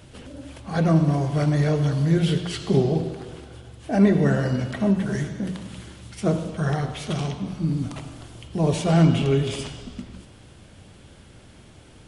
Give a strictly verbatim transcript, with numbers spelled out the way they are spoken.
I don't know of any other music school anywhere in the country, except perhaps out in Los Angeles.